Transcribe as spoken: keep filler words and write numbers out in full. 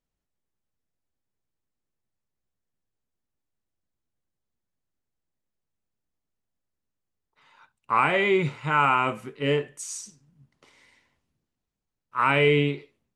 I have it's I